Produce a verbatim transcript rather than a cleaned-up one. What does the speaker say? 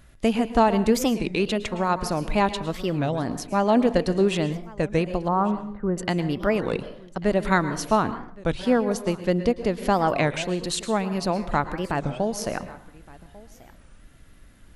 They had thought inducing the agent to rob his own patch of a few melons, while under the delusion that they belonged to his enemy Brayley, a bit of harmless fun. But here was the vindictive fellow actually destroying his own property by the wholesale.